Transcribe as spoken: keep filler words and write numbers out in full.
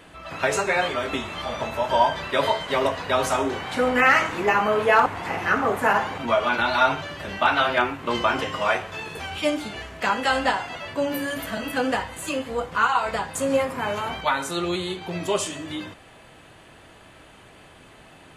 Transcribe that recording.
喺新嘅一年裏邊，紅紅火火，有福有樂有守護。從那兒鬧無憂，齊下無雜。穩穩安安，肯班安陽，龍班結塊。身體杠杠的，工資層層的，幸福嗷嗷的。新年快樂，萬事如意，工作順利。